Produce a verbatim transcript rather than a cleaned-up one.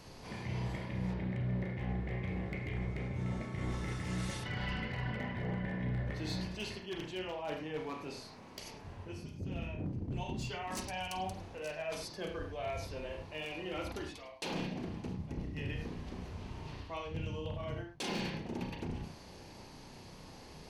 Just, just to get a general idea of what this, this is uh, an old shower panel that has tempered glass in it, and you know, it's pretty strong. I can hit it, probably hit it a little harder.